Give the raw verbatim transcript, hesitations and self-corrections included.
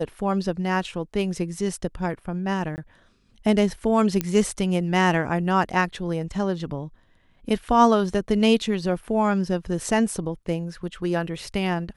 that forms of natural things exist apart from matter, and as forms existing in matter are not actually intelligible, it follows that the natures or forms of the sensible things which we understand